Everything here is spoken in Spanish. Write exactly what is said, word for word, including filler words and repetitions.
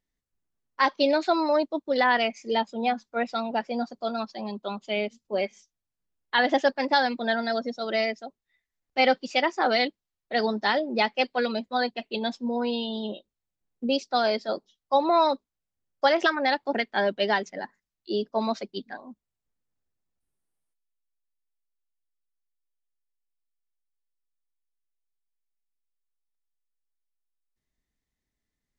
Aquí no son muy populares, las uñas person casi no se conocen, entonces pues a veces he pensado en poner un negocio sobre eso, pero quisiera saber, preguntar, ya que por lo mismo de que aquí no es muy visto eso, ¿cómo, cuál es la manera correcta de pegárselas y cómo se quitan?